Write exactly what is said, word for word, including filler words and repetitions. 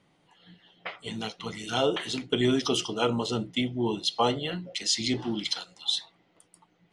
En la actualidad es el periódico escolar más antiguo de España que sigue publicándose.